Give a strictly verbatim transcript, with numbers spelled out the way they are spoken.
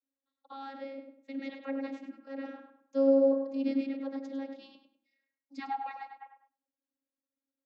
और फिर मैंने पढ़ना शुरू करा तो धीरे-धीरे पता चला कि जब आप पढ़ना